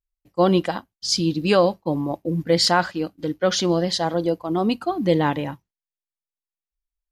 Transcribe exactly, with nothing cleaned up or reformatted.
Cónica sirvió como un presagio del próximo desarrollo económico del área.